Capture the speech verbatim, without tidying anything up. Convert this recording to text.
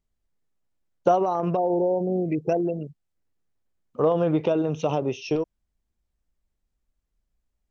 طبعا بقى، ورامي بيكلم رامي بيكلم صاحب الشغل.